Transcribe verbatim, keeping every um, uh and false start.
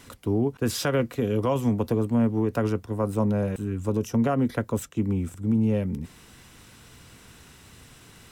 To jest szereg rozmów, bo te rozmowy były także prowadzone z wodociągami krakowskimi w gminie